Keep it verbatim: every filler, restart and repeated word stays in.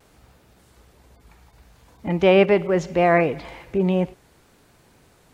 And David was buried beneath